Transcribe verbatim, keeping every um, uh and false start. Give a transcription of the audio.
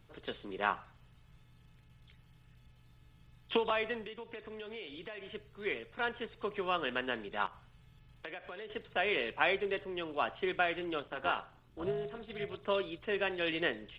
붙였습니다. 조 바이든 미국 대통령이 이달 이십구일 프란치스코 교황을 만납니다. 백악관은 십사일 바이든 대통령과 질 바이든 여사가 오는 삼십일부터 이틀간 열리는